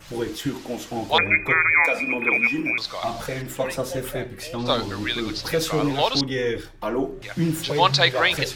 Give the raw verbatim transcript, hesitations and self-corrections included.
pour être sûr qu'on soit encore quasiment d'origine. Après, une fois que ça s'est fait, puis que si on a pressionné la chaudière à l'eau, une fois